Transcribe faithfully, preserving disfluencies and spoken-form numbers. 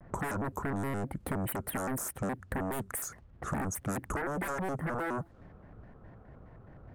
کار بکنید که میشه ترانسکریپت و میکس. ترانسکریپت کنید در این طرف